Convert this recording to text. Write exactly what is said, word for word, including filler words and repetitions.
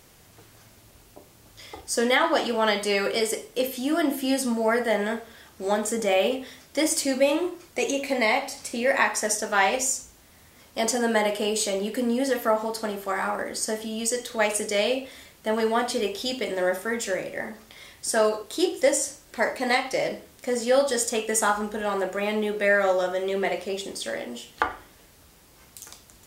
So now what you want to do is, if you infuse more than once a day, this tubing that you connect to your access device and to the medication, you can use it for a whole twenty-four hours. So if you use it twice a day, then we want you to keep it in the refrigerator. So keep this part connected, because you'll just take this off and put it on the brand new barrel of a new medication syringe.